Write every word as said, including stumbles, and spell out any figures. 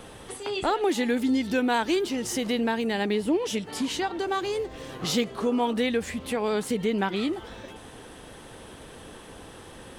Ah, moi j'ai le vinyle de Marine, j'ai le C D de Marine à la maison, j'ai le t-shirt de Marine, j'ai commandé le futur C D de Marine.